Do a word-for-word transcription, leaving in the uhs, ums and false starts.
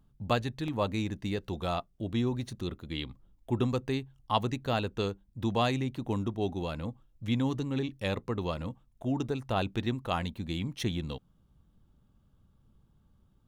ബജറ്റിൽ വകയിരുത്തിയ തുക ഉപയോഗിച്ചു തീർക്കുകയും കുടുംബത്തെ അവധിക്കാലത്ത് ദുബായിലേക്ക് കൊണ്ടുപോകുവാനോ വിനോദങ്ങളിൽ ഏർപ്പെടുവാനോ കൂടുതൽ താൽപര്യം കാണിക്കുകയും ചെയ്യുന്നു.